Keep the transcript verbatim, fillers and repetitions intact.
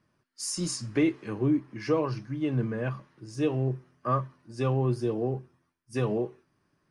six B rue Georges Guynemer, zéro un, zéro zéro zéro